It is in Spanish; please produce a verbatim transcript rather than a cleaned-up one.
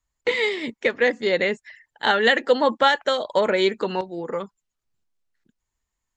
¿Qué prefieres? ¿Hablar como pato o reír como burro?